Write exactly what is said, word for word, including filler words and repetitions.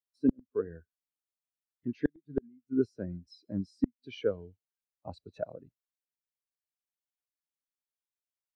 in prayer, contribute to the needs of the saints, and seek to show hospitality.